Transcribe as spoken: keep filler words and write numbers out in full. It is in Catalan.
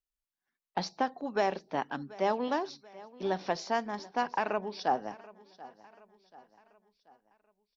Està coberta amb teules i la façana està arrebossada.